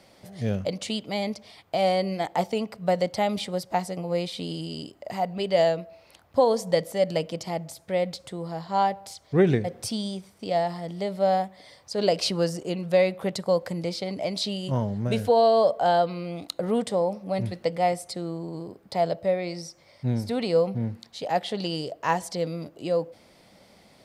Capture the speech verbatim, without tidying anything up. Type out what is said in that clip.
yeah. and treatment. And I think by the time she was passing away, she had made a post that said like it had spread to her heart, really, her teeth, yeah, her liver. So like she was in very critical condition. And she, oh, before um, Ruto went mm. with the guys to Tyler Perry's mm. studio, mm. she actually asked him, yo,